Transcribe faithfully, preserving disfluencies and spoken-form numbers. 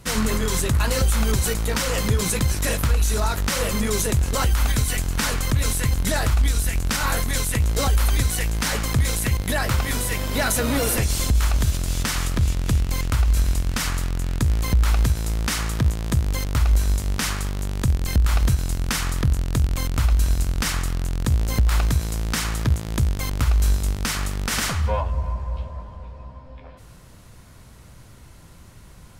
Music, I need some music, give me that music, cause it makes you like that music, like music, like music, like music, like music, like music, like music, like music, yeah, some music.